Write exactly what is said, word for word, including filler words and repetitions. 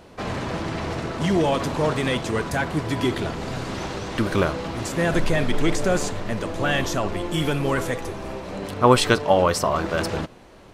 You are to coordinate your attack with Dugikla. Dugikla. Ensnare the can betwixt us, and the plan shall be even more effective. I wish you guys always thought like this, but